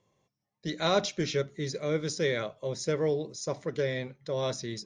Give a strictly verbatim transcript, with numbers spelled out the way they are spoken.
The Archbishop is overseer of several suffragan dioceses.